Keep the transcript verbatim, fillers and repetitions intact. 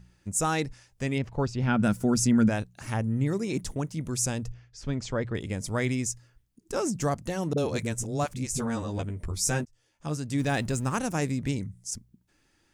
inside. Then, of course, you have that four-seamer that had nearly a twenty percent swing strike rate against righties. It does drop down, though, against lefties to around eleven percent. How does it do that? It does not have I V B.